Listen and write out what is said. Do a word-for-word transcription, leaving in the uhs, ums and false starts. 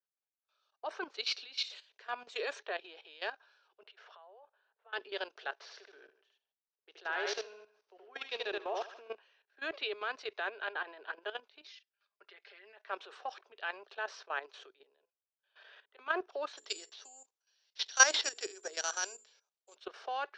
Offensichtlich kamen sie öfter hierher, und die Frau war an ihren Platz gewöhnt. Mit leisen, beruhigenden Worten führte ihr Mann sie dann an einen anderen Tisch, und der Kellner kam sofort mit einem Glas Wein zu ihnen. Der Mann prostete ihr zu, streichelte über ihre Hand, und sofort